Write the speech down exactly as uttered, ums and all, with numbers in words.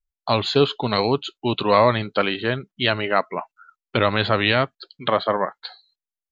Els seus coneguts ho trobaven intel·ligent i amigable, però més aviat reservat.